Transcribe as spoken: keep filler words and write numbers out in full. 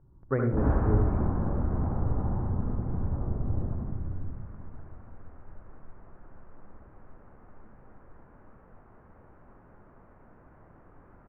Bring this with you.